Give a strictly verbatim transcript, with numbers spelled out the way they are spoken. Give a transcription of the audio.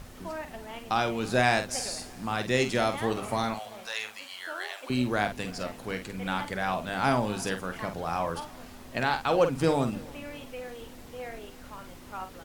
I was at my day job for the final day of the year, and we wrap things up quick and knock it out. And I only was there for a couple hours, and I, I wasn't feeling